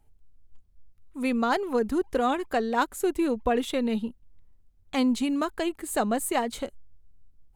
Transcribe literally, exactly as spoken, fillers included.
વિમાન વધુ ત્રણ કલાક સુધી ઉપડશે નહીં. એન્જિનમાં કંઈક સમસ્યા છે.